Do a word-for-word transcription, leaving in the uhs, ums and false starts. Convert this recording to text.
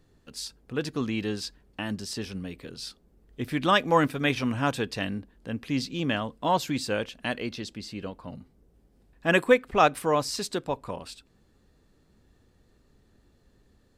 political leaders and decision makers. If you'd like more information on how to attend, then please email askresearch at h s b c dot com. And a quick plug for our sister podcast.